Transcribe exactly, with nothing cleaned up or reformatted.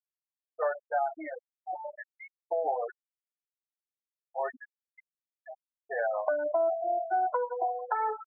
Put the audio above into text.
starting down here. Forward. Or just down.